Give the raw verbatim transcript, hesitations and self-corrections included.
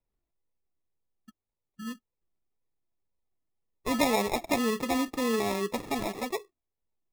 ايه ده؟ يعني اكتر من كده ممكن يدخل اساسا؟